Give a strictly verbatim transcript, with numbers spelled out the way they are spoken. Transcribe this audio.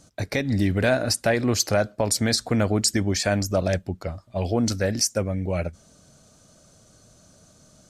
Aquest llibre està il·lustrat pels més coneguts dibuixants de l'època, alguns d'ells d'avantguarda.